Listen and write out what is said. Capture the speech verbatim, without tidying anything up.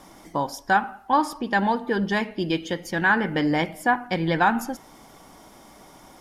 L'esposta ospita molti oggetti di eccezionale bellezza e rilevanza storica.